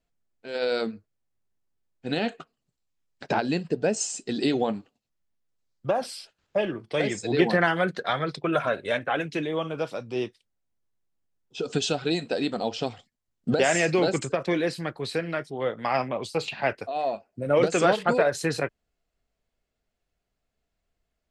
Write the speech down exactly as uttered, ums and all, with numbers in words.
آم، هناك اتعلمت بس ال إيه وان. بس حلو. بس طيب ال وجيت إيه وان هنا عملت عملت كل حاجه، يعني اتعلمت الاي واحد ده في قد ايه؟ ش- في شهرين تقريبا او شهر. يعني يا بس دوب كنت بس بتاع تقول اسمك وسنك ومع مع استاذ شحاته. اه ده انا قلت بس بقى شحاته برضو اسسك.